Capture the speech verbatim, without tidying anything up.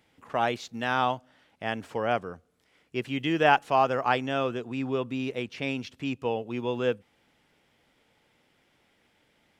Christ now and forever. If you do that, Father, I know that we will be a changed people. We will live